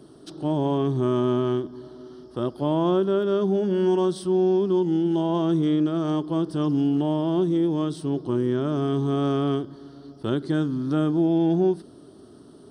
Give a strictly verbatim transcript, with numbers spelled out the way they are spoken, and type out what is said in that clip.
أشقاها فقال لهم رسول الله ناقة الله وسقياها فكذبوه